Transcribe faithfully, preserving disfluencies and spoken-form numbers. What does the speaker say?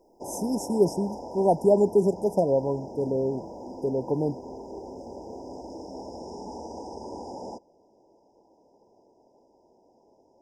Sí, sí, estoy relativamente cerca de San Ramón, te lo, te lo comento.